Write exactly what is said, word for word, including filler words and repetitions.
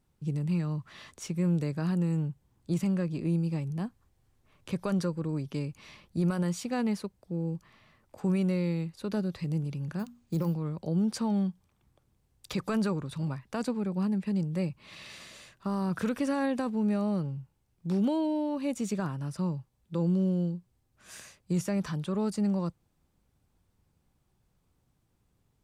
이기는 해요. 지금 내가 하는 이 생각이 의미가 있나? 객관적으로 이게 이만한 시간을 쏟고 고민을 쏟아도 되는 일인가? 이런 걸 엄청 객관적으로 정말 따져보려고 하는 편인데 아 그렇게 살다 보면 무모해지지가 않아서 너무 일상이 단조로워지는 것 같아요.